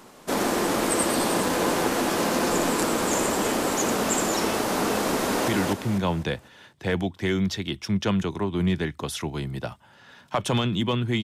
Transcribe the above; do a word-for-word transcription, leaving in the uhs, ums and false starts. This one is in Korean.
비를 높인 가운데 대북 대응책이 중점적으로 논의될 것으로 보입니다. 합참은 이번 회의